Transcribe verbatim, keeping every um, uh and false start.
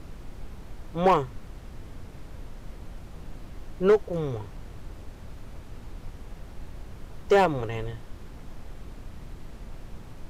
Moi. No comme moi. Te amo, nena.